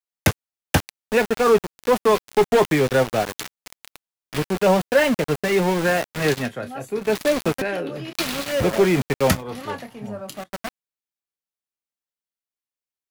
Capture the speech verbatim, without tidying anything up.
Як то кажуть, просто по попі його треба вдарити. Бо тут гостреньке, то це його вже нижня частина. А тут де сив, то це до корінки воно росло.